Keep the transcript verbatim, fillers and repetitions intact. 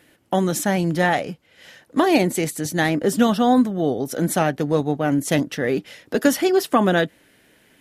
on the same day. My ancestor's name is not on the walls inside the Wilwa One sanctuary because he was from an